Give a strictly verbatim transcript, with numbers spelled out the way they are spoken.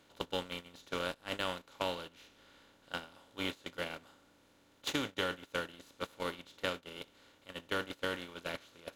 multiple meanings to it. I know in college, uh, we used to grab two Dirty thirties before each tailgate, and a Dirty thirty was actually a